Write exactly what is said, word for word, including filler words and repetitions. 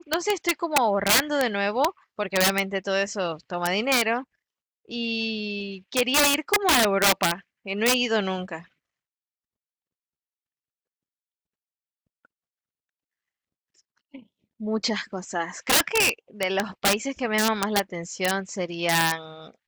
no sé, estoy como ahorrando de nuevo, porque obviamente todo eso toma dinero, y quería ir como a Europa, que no he ido nunca. Muchas cosas. Creo que de los países que me llaman más la atención serían